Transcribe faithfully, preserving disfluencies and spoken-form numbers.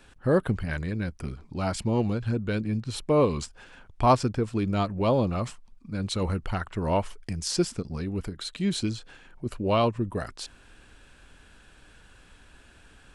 Her companion at the last moment had been indisposed, positively not well enough, and so had packed her off insistently with excuses, with wild regrets.